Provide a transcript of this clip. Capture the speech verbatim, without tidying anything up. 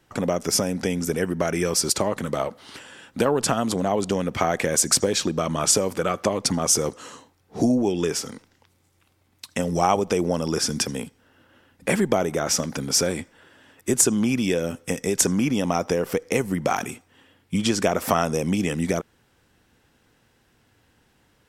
talking about the same things that everybody else is talking about. There were times when I was doing the podcast, especially by myself, that I thought to myself, who will listen? And why would they want to listen to me? Everybody got something to say. It's a media, it's a medium out there for everybody. You just got to find that medium. You got